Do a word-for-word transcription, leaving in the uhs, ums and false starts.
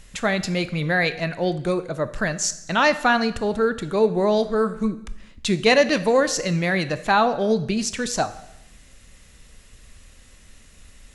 trying to make me marry an old goat of a prince, and I finally told her to go whirl her hoop, to get a divorce and marry the foul old beast herself.